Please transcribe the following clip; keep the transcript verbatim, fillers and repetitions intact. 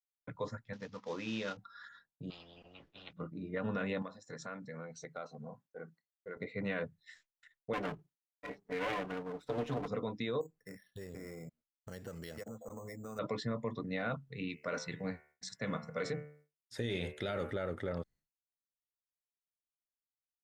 cosas que antes no podían y, y, porque vivían una vida más estresante, ¿no? En este caso, ¿no? Pero, pero qué genial. Bueno, este, bueno, me, me gustó mucho conversar contigo. Sí, Este, a mí ya también. nos estamos viendo una próxima oportunidad y para seguir con estos temas, ¿te parece? Sí, claro, claro, claro.